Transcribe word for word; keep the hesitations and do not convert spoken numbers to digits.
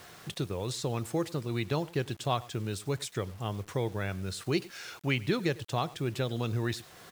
to those. So unfortunately, we don't get to talk to Miz Wickstrom on the program this week. We do get to talk to a gentleman who